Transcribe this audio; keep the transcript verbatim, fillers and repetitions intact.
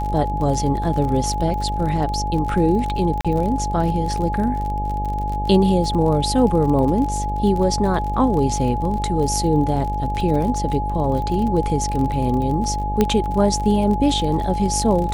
but was in other respects perhaps improved in appearance by his liquor. In his more sober moments, he was not always able to assume that appearance of equality with his companions which it was the ambition of his soul